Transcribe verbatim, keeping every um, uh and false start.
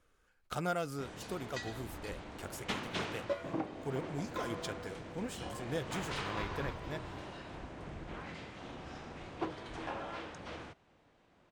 必ずひとりかご夫婦で客席にいてくれて、これもういいか言っちゃってよ、この人別にね住所とかね言ってないからね。